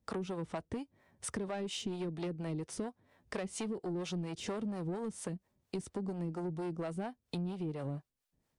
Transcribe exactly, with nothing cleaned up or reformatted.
кружево фаты, скрывающее ее бледное лицо, красиво уложенные черные волосы, испуганные голубые глаза, и не верила.